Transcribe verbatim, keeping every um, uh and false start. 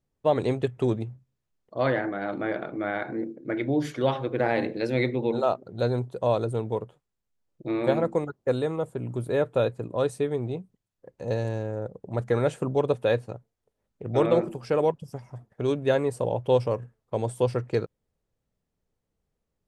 طبعا من قيمه ال اتنين دي. اه يعني ما ما ما ما اجيبوش لوحده كده عادي، لازم اجيب له بورد. لا لازم ت... اه لازم البورد. فاحنا امم. كنا اتكلمنا في الجزئيه بتاعت الاي سبعة دي، آه وما اتكلمناش في البورده بتاعتها. البورده ممكن اه. تخش لها برضه في ح- حدود يعني سبعتاشر خمستاشر كده.